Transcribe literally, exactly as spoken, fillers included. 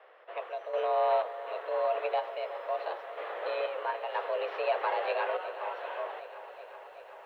Neptuno, Neptuno olvidaste cosas y marcan la policía para llegar a un